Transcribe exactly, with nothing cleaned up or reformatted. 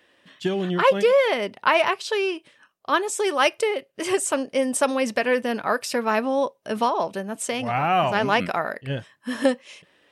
Jill, when you were playing? I did. I actually honestly liked it some in some ways better than Ark Survival Evolved, and that's saying wow. a lot, because I like mm. Ark. Yeah.